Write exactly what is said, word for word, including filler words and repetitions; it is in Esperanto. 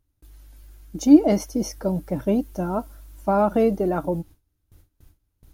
Ĝi estis konkerita fare de la romianoj.